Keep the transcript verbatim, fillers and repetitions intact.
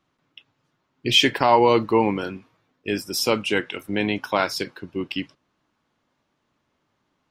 Ishikawa Goemon is the subject of many classic kabuki plays.